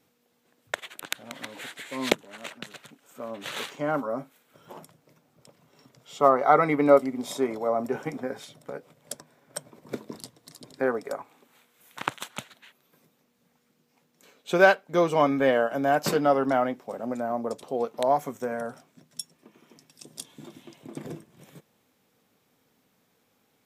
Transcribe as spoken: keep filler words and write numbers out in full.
I don't know, put the phone down. Phone, the camera. Sorry, I don't even know if you can see while I'm doing this, but there we go. So that goes on there, and that's another mounting point. I'm gonna, now I'm going to pull it off of there.